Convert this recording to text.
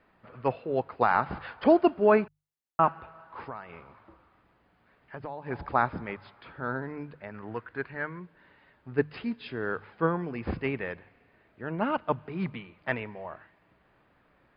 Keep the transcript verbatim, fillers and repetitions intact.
the whole class, told the boy to stop crying. As all his classmates turned and looked at him, the teacher firmly stated, "You're not a baby anymore."